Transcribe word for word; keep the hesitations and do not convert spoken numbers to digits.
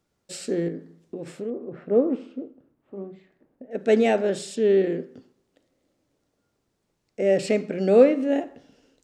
o frouxo, apanhava-se a semprenoida,